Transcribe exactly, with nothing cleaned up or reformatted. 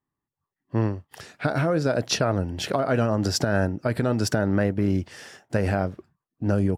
Hmm. How, how is that a challenge? I, I don't understand. I can understand maybe they have know your